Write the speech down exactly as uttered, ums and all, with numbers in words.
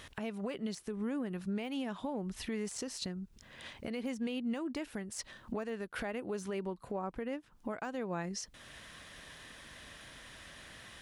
I have witnessed the ruin of many a home through this system, and it has made no difference whether the credit was labeled cooperative or otherwise.